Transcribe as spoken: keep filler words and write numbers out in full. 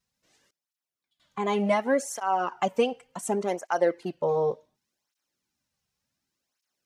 And I never saw, I think sometimes other people